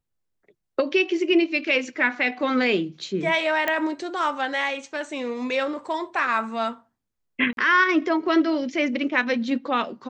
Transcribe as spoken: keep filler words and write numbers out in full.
O que que significa esse café com leite? E aí eu era muito nova, né? Aí, tipo assim, o meu não contava. Ah, então quando vocês brincavam de co